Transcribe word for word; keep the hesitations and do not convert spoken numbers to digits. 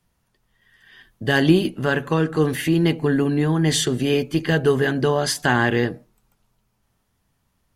Da lì varcò il confine con l'Unione Sovietica, dove andò a stare.